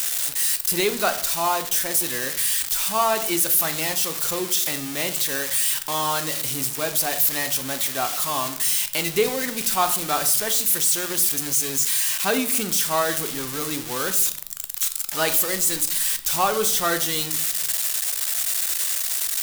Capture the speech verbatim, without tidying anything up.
Today we got Todd Tresidder. Todd is a financial coach and mentor on his website, financial mentor dot com. And today we're going to be talking about, especially for service businesses, how you can charge what you're really worth. Like, for instance, Todd was charging